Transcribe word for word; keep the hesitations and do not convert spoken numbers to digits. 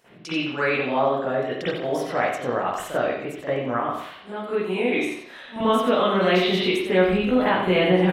did read a while ago that divorce rates are up, so it's been rough. Not good news. Whilst we're on relationships, there are people out there that have